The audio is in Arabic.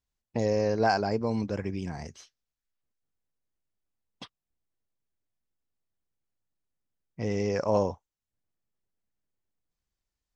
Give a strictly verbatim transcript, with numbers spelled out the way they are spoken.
آه لا، لعيبة ومدربين عادي. اه. آه.